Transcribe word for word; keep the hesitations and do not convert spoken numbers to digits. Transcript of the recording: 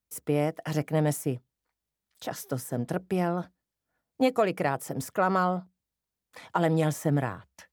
zpět a řekneme si, často jsem trpěl, několikrát jsem zklamal, ale měl jsem rád.